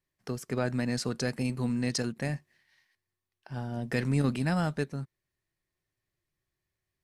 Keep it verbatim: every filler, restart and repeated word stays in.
तो उसके बाद मैंने सोचा कहीं घूमने चलते हैं। हाँ, गर्मी होगी ना वहाँ पे तो।